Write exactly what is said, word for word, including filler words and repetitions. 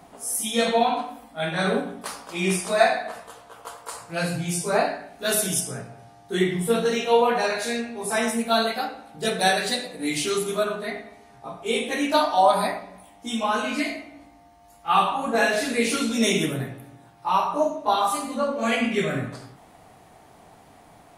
C upon under root ए square plus B square plus सी square. तो ये दूसरा तरीका हुआ डायरेक्शन कोसाइंस निकालने का, जब डायरेक्शन रेशियोज गिवन होते हैं। अब एक तरीका और है कि मान लीजिए आपको डायरेक्शन रेशियोज भी नहीं गिवन है, आपको passing to the point given है।